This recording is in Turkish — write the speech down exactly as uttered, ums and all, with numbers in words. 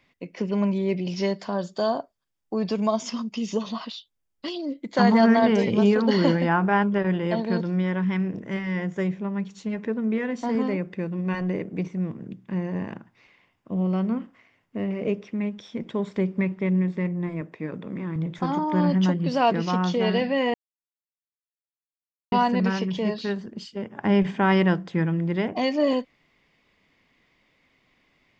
e, kızımın yiyebileceği tarzda uydurmasyon pizzalar. Ama İtalyanlar öyle iyi duymasın. oluyor ya. Ben de öyle Evet. yapıyordum bir ara. Hem e, zayıflamak için yapıyordum. Bir ara şey de Aha. yapıyordum. Ben de bizim e, oğlanı e, ekmek, tost ekmeklerin üzerine yapıyordum. Yani çocukları Aa, hemen çok güzel bir istiyor. fikir. Bazen Evet. Şahane işte bir ben fikir. fritöz şey airfryer atıyorum direkt. Evet.